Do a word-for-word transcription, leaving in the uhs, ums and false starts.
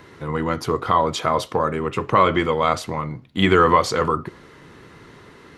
and we went to a college house party, which will probably be the last one either of us ever